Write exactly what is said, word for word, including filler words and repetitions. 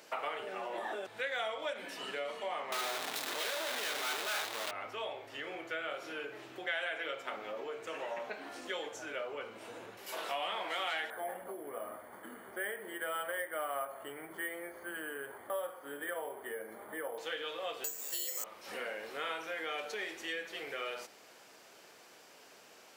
帮你凹。这个问题的话嘛，我觉得问题也蛮烂的啦。这种题目真的是不该在这个场合问这么幼稚的问题。好，那我们要来公布了。这一题的那个平均是二十六点六，所以就是二十七嘛。对，那这个最接近的。